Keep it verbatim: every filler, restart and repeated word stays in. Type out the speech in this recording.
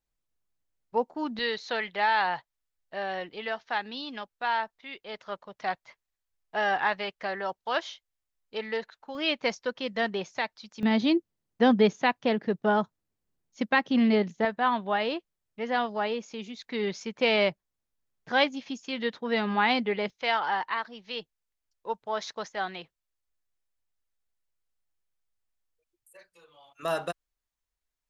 Beaucoup de soldats euh, et leurs familles n'ont pas pu être en contact euh, avec euh, leurs proches et le courrier était stocké dans des sacs, tu t'imagines? Dans des sacs quelque part. C'est pas qu'ils ne les a pas envoyés, il les a envoyés, c'est juste que c'était très difficile de trouver un moyen de les faire euh, arriver aux proches concernés. Ma